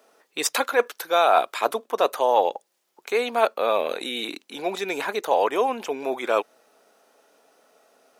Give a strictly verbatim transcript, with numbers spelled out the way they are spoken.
이 스타크래프트가 바둑보다 더 게임, 어, 이 인공지능이 하기 더 어려운 종목이라고